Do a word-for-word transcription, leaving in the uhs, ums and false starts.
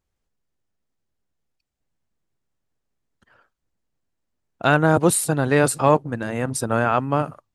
انا بص، انا ليا اصحاب من ايام ثانويه عامه.